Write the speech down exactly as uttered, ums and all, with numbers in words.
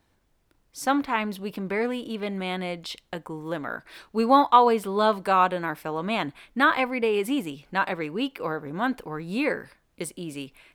Sometimes we can barely even manage a glimmer. We won't always love God and our fellow man. Not every day is easy. Not every week or every month or year is easy.